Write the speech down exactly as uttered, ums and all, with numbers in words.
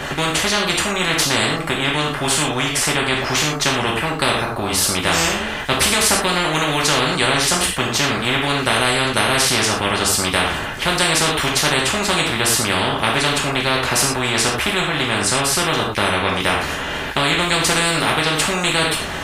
일본 최장기 총리를 지낸 그 일본 보수 우익 세력의 구심점으로 평가받고 있습니다. 어, 피격 사건은 오늘 오전 열한 시 삼십 분쯤 일본 나라현 나라시에서 벌어졌습니다. 현장에서 두 차례 총성이 들렸으며 아베 전 총리가 가슴 부위에서 피를 흘리면서 쓰러졌다라고 합니다. 어, 일본 경찰은 아베 전 총리가